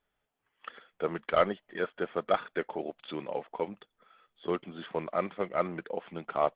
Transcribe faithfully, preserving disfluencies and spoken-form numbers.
Damit gar nicht erst der Verdacht der Korruption aufkommt, sollten Sie von Anfang an mit offenen Karten